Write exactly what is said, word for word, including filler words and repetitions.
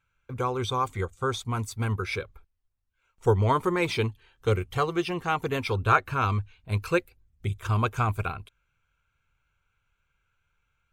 five dollars off your first month's membership. For more information, go to television confidential dot com and click Become a Confidant.